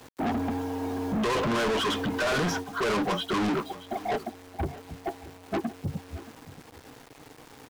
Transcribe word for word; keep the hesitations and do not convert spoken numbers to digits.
Dos nuevos hospitales fueron construidos.